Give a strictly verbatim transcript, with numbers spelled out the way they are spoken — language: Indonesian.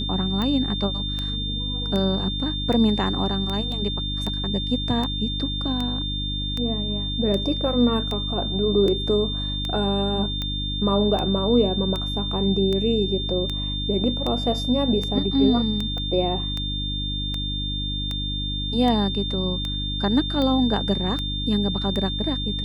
orang lain atau eh, apa permintaan orang lain yang dipaksakan ke kita itu Kak. Iya ya, berarti karena kakak dulu itu uh, mau nggak mau ya memaksakan diri gitu. Jadi prosesnya bisa dibilang Mm-mm. cepat ya. Iya gitu. Karena kalau nggak gerak, ya nggak bakal gerak-gerak gitu.